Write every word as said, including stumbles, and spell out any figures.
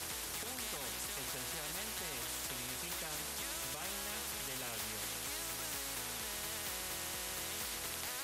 Puntos esencialmente significan vainas de labio.